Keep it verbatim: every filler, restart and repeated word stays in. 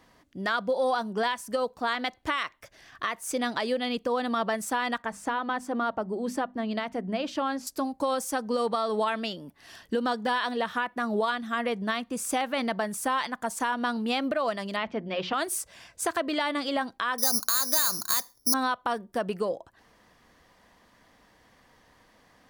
Nabuo ang Glasgow Climate Pact at sinang-ayunan nito ng mga bansa na kasama sa mga pag-uusap ng United Nations tungkol sa global warming. Lumagda ang lahat ng one hundred ninety-seven na bansa na kasamang miyembro ng United Nations sa kabila ng ilang agam-agam at mga pagkabigo.